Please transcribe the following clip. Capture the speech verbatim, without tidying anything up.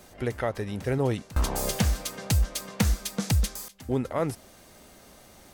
plecate dintre noi. Un an